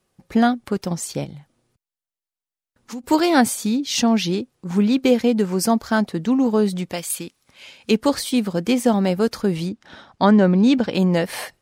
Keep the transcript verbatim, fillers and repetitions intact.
plein potentiel. Vous pourrez ainsi changer, vous libérer de vos empreintes douloureuses du passé et poursuivre désormais votre vie en homme libre et neuf,